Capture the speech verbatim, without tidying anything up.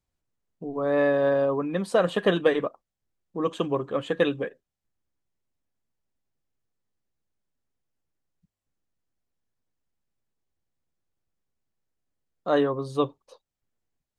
و... والنمسا انا مش فاكر الباقي بقى. ولوكسمبورج انا مش فاكر الباقي. ايوه بالظبط.